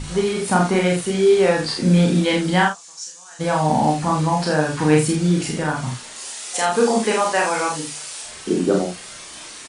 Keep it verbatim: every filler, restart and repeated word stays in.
Il s'intéresser, mais il aime bien forcément aller en, en point de vente pour essayer, et cetera. C'est un peu complémentaire aujourd'hui. Évidemment.